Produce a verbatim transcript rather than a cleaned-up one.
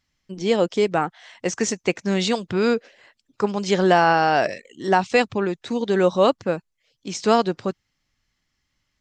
Dire, OK, ben, est-ce que cette technologie, on peut, comment dire, la, la faire pour le tour de l'Europe, histoire de protéger